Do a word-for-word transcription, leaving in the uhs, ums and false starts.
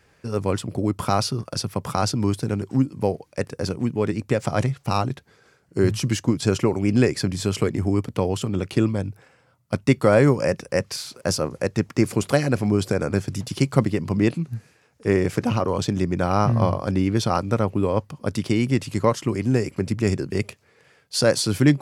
er voldsomt gode i presset, altså for presse modstanderne ud, hvor, at, altså ud, hvor det ikke bliver farligt. farligt. Øh, typisk ud til at slå nogle indlæg, som de så slår ind i hovedet på Dawson eller Killman. Og det gør jo, at, at, altså, at det, det er frustrerende for modstanderne, fordi de kan ikke komme igennem på midten. Øh, for der har du også en Leminar mm. og, og Neves og andre, der rydder op, og de kan ikke, de kan godt slå indlæg, men de bliver hættet væk. Så, så selvfølgelig